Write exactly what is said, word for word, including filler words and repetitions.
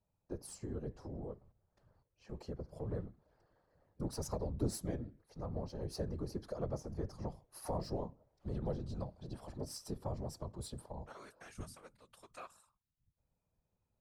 d'être sûr et tout. J'ai dit ok, pas de problème. Donc ça sera dans deux semaines. Finalement, j'ai réussi à négocier parce qu'à la base, ça devait être genre fin juin. Mais moi, j'ai dit non. J'ai dit franchement, si c'est fin juin, c'est pas possible. Enfin, Ah ouais, fin juin, ça va être trop tard.